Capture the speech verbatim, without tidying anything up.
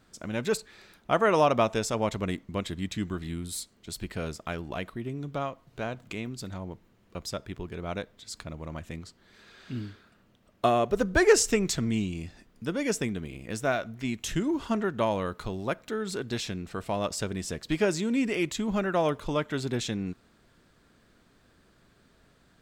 I mean, I've just, I've read a lot about this. I watch a bunch of YouTube reviews just because I like reading about bad games and how upset people get about it. Just kind of one of my things. Mm. Uh, but the biggest thing to me, the biggest thing to me is that the two hundred dollars collector's edition for Fallout seventy-six, because you need a two hundred dollars collector's edition